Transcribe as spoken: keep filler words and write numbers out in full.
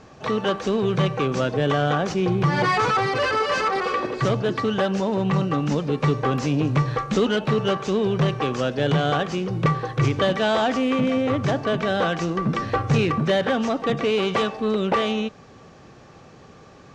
చూడకి వగలాడి సొగసుల మోమును ముడుచుకొని తుర తుర చూడకి వగలాడి ఇతగాడే దతగాడు ఇద్దరం ఒకటే ఎప్పుడై